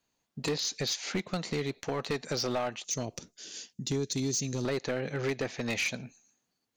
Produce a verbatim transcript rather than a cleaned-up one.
This is frequently reported as a large drop, due to using a later redefinition.